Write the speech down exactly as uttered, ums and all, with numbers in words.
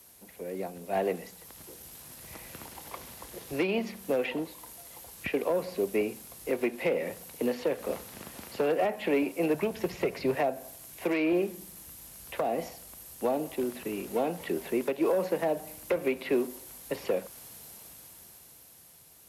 for a young violinist. These motions should also be every pair in a circle, so that actually in the groups of six you have three twice, one, two, three, one, two, three, but you also have every two a circle.